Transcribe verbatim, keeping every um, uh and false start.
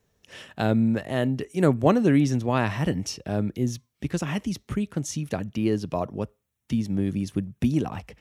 Um, and, you know, one of the reasons why I hadn't um, is because I had these preconceived ideas about what these movies would be like.